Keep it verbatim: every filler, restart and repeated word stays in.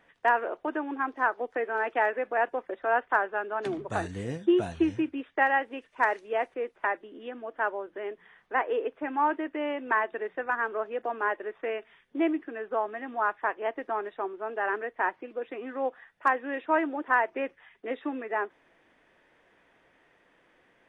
در خودمون هم تحقق پیدا نکرده، باید با فشار از فرزندانمون بکنیم. بله، هیچ بله. چیزی بیشتر از یک تربیت طبیعی متوازن و اعتماد به مدرسه و همراهی با مدرسه نمیتونه ضامن موفقیت دانش آموزان در امر تحصیل باشه. این رو پژوهش‌های متعدد نشون میدن.